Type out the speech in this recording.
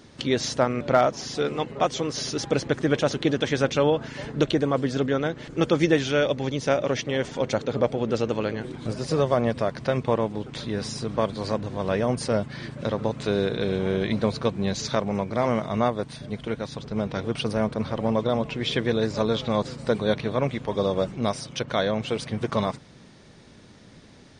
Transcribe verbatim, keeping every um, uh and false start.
Jaki jest stan prac? No, patrząc z perspektywy czasu, kiedy to się zaczęło, do kiedy ma być zrobione, no to widać, że obwodnica rośnie w oczach. To chyba powód do zadowolenia. Zdecydowanie tak. Tempo robót jest bardzo zadowalające. Roboty y, idą zgodnie z harmonogramem, a nawet w niektórych asortymentach wyprzedzają ten harmonogram. Oczywiście wiele jest zależne od tego, jakie warunki pogodowe nas czekają, przede wszystkim wykonawcy.